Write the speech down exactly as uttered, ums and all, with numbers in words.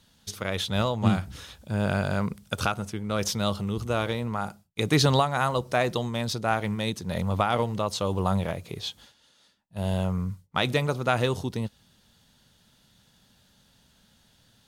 vrij snel, maar mm. uh, het gaat natuurlijk nooit snel genoeg daarin. Maar het is een lange aanlooptijd om mensen daarin mee te nemen. Waarom dat zo belangrijk is. Um, maar ik denk dat we daar heel goed in